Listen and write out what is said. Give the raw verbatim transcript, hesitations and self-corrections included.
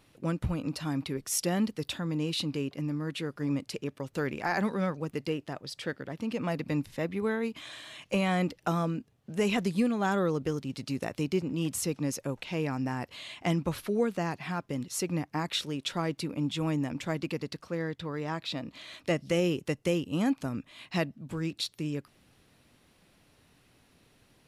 at one point in time to extend the termination date in the merger agreement to April thirtieth. I don't remember what the date that was triggered. I think it might have been February. And um, they had the unilateral ability to do that. They didn't need Cigna's okay on that. And before that happened, Cigna actually tried to enjoin them, tried to get a declaratory action that they, that they, Anthem, had breached the agreement.